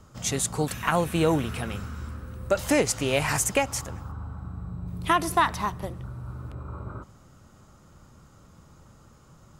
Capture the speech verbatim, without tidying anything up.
Creatures called alveoli come in. But first, the air has to get to them. How does that happen?